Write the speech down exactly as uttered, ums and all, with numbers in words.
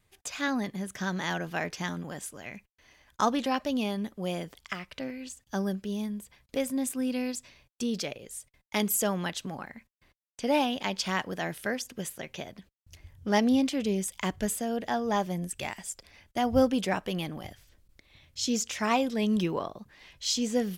talent has come out of our town Whistler. I'll be dropping in with actors, Olympians, business leaders, D Js, and so much more. Today, I chat with our first Whistler kid. Let me introduce episode eleven's guest that we'll be dropping in with. She's trilingual. She's a